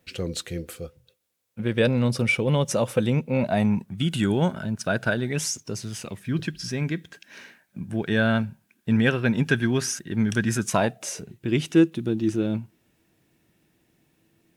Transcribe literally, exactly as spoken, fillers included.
Widerstandskämpfer. Wir werden in unseren Shownotes auch verlinken ein Video, ein zweiteiliges, das es auf YouTube zu sehen gibt, wo er in mehreren Interviews eben über diese Zeit berichtet, über diese